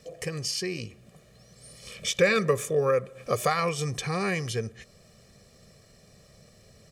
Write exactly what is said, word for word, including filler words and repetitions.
can see. Stand before it a thousand times and